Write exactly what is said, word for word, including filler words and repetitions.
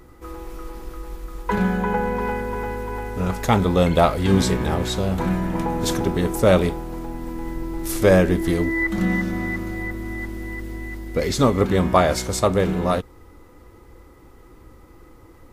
And I've kind of learned how to use it now, so it's going to be a fairly fair review. But it's not going to be unbiased because I really like